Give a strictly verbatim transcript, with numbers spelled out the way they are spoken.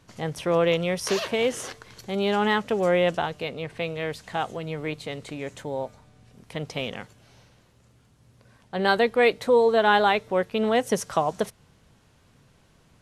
and throw it in your suitcase, and you don't have to worry about getting your fingers cut when you reach into your tool container. Another great tool that I like working with is called the